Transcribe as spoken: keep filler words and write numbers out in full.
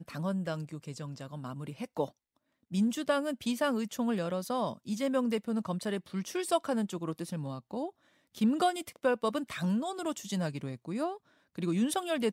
당헌당규 개정 작업 마무리했고 민주당은 비상의총을 열어서 이재명 대표는 검찰에 불출석하는 쪽으로 뜻을 모았고 김건희 특별법은 당론으로 추진하기로 했고요. 그리고 윤석열